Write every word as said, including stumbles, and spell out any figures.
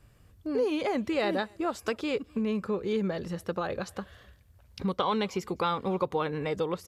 Hmm. Niin, en tiedä. Jostakin niin kuin ihmeellisestä paikasta. Mutta onneksi siis kukaan ulkopuolinen ei tullut